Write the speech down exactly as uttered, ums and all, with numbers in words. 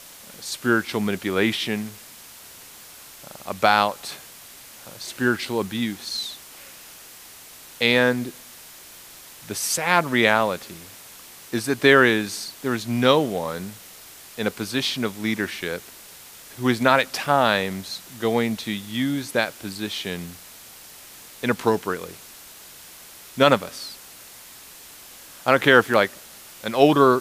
uh, spiritual manipulation, uh, about uh, spiritual abuse. And the sad reality is that there is there is no one in a position of leadership who is not at times going to use that position inappropriately. None of us. I don't care if you're like an older